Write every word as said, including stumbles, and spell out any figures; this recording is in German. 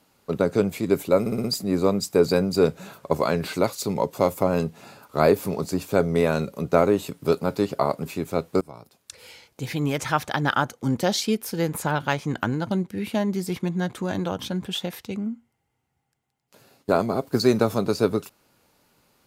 Und da können viele Pflanzen, die sonst der Sense auf einen Schlag zum Opfer fallen, reifen und sich vermehren. Und dadurch wird natürlich Artenvielfalt bewahrt. Definiert Haft eine Art Unterschied zu den zahlreichen anderen Büchern, die sich mit Natur in Deutschland beschäftigen? Ja, einmal abgesehen davon, dass er wirklich